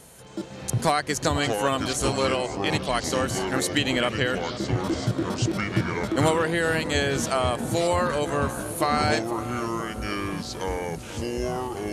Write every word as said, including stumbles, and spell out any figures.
Clock is coming from just a little any clock source. I'm speeding it up here. And what we're hearing is uh, four over five.